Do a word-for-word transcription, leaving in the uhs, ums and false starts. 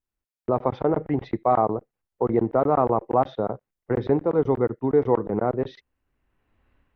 La façana principal, orientada a la plaça, presenta les obertures ordenades simètricament.